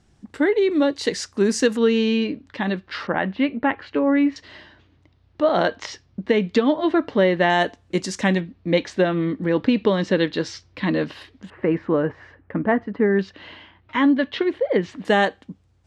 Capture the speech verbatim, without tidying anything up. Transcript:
pretty much exclusively kind of tragic backstories, but they don't overplay that. It just kind of makes them real people instead of just kind of faceless competitors. And the truth is that